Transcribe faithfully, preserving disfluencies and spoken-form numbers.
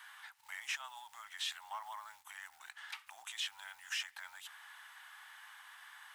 İç Anadolu bölgesinin, Marmara'nın doğu kesimlerinin yükseklerindeki